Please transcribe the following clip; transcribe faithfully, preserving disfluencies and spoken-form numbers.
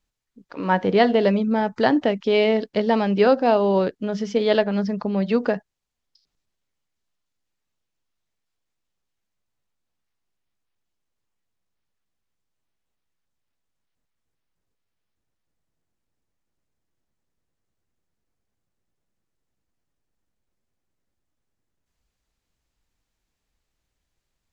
material de la misma planta, que es, es la mandioca o no sé si allá la conocen como yuca.